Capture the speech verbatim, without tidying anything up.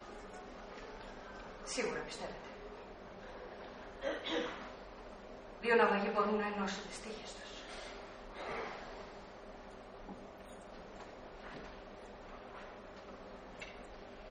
Σίγουρα πιστεύετε. Δύο ναυαγοί μπορούν να ενώσουν τις τύχες τους.